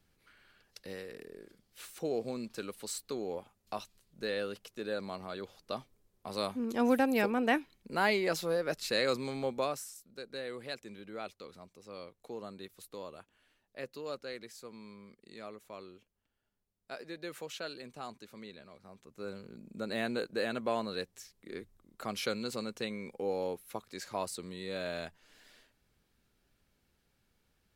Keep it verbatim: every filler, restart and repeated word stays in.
eh, få hun til å forstå at det er riktig det man har gjort da. Altså, og hvordan gjør man det? Nei, altså, jeg vet ikke. Altså, man må bare, det, det er jo helt individuelt også, sant? Altså, hvordan de forstår det. Jeg tror at jeg liksom, i alle fall, det, det er jo forskjell internt i familien også, sant? At det, den ene, det ene barnet ditt kan skjønne sånne ting og faktisk ha så mye